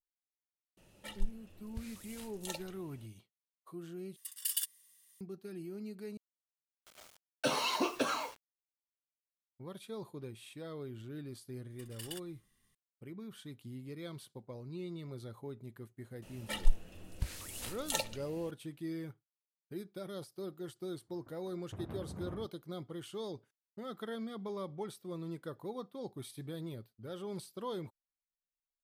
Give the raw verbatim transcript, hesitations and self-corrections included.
Лютует его благородий. Хуже в батальоне гоняет. Ворчал худощавый, жилистый рядовой, прибывший к егерям с пополнением из охотников-пехотинцев. «Разговорчики! Ты, Тарас, только что из полковой мушкетерской роты к нам пришел, а кроме балабольства, ну никакого толку с тебя нет. Даже он строем